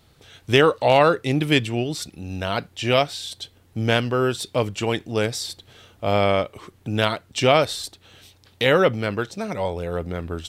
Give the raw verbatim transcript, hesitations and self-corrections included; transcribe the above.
There are individuals, not just members of Joint List, uh, not just Arab members, not all Arab members